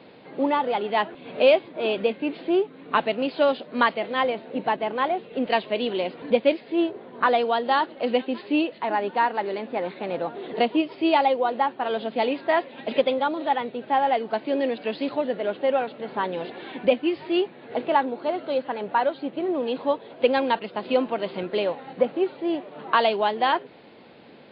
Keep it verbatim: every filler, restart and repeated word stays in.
una realidad. Es eh, decir sí a permisos maternales y paternales intransferibles. Decir sí a la igualdad es decir sí a erradicar la violencia de género. Decir sí a la igualdad para los socialistas es que tengamos garantizada la educación de nuestros hijos desde los cero a los tres años. Decir sí es que las mujeres que hoy están en paro, si tienen un hijo, tengan una prestación por desempleo. Decir sí a la igualdad